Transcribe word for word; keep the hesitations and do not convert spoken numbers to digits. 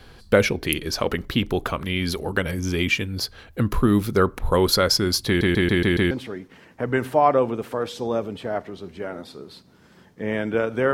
specialty is helping people, companies, organizations improve their processes to, to, to, to have been fought over the first eleven chapters of Genesis. And uh, there